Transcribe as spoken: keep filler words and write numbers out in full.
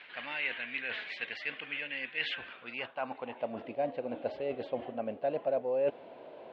Camaya, tres mil setecientos millones de pesos. Hoy día estamos con esta multicancha, con esta sede que son fundamentales para poder